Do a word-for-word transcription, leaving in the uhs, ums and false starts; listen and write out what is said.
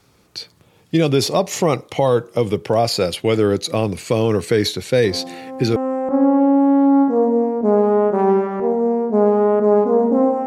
You know, this upfront part of the process, whether it's on the phone or face-to-face, is a